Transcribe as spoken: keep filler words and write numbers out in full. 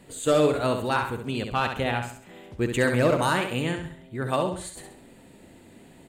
episode of Laugh With Me, a podcast with Jeremy Odom. I am your host.